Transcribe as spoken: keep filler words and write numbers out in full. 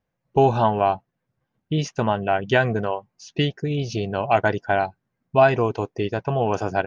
ボーハンは、イーストマンらギャングのスピークイージーの上がりから賄賂を取っていたとも噂され